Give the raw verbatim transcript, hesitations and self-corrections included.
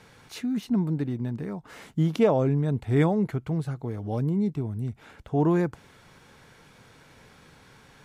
치우시는 분들이 있는데요. 이게 얼면 대형 교통사고의 원인이 되오니 도로에